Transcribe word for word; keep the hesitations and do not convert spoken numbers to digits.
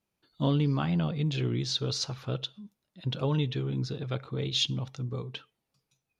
Only minor injuries were suffered, and only during the evacuation of the boat.